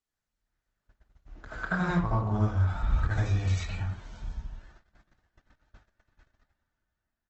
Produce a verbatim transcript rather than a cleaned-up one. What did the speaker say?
Какая погода в Козельске?